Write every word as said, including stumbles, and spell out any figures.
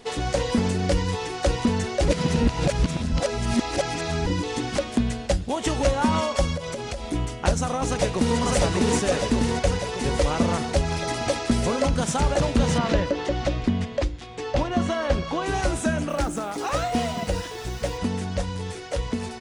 Mucho cuidado a esa raza que acostumbra salirse de farra. Uno nunca sabe, nunca sabe. Cuídense, cuídense, raza. ¡Ay!